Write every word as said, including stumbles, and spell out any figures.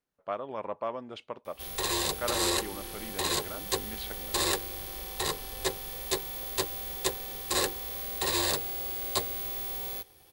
El pare l'arrapava en despertar-se, però encara patia una ferida més gran i més sagnant.